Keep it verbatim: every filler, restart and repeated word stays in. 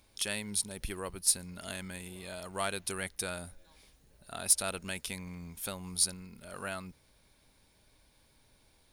James Napier Robertson. I am a uh, writer-director. I started making films in around